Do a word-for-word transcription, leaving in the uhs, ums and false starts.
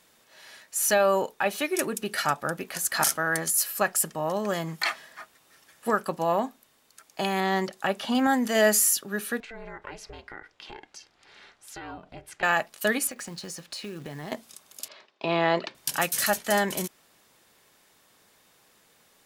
So I figured it would be copper because copper is flexible and workable. And I came on this refrigerator ice maker kit. So it's got thirty-six inches of tube in it. And I cut them in